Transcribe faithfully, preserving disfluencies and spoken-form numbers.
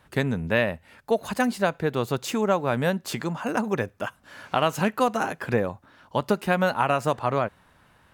겠는데 꼭 화장실 앞에 둬서 치우라고 하면 지금 하려고 그랬다. 알아서 할 거다. 그래요. 어떻게 하면 알아서 바로 할